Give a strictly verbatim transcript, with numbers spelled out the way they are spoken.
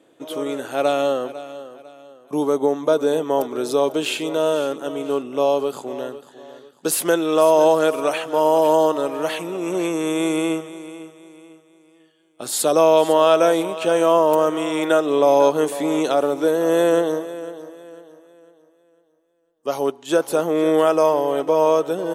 تو این حرم رو به گنبد امام رضا بشینن، امین الله بخونن. بسم الله الرحمن الرحیم. السلام علیک یا امین الله فی ارضه و حجته علی عباده